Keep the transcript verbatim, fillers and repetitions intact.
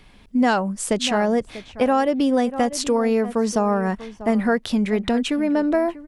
No, said Charlotte. It ought to be like that story of Rosara and her kindred, don't you remember?